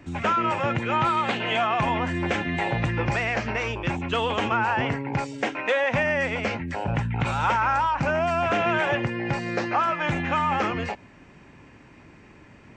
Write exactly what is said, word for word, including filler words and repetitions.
son of a gun, y'all. The man's name is Dolomite. Hey, hey, I heard of his coming.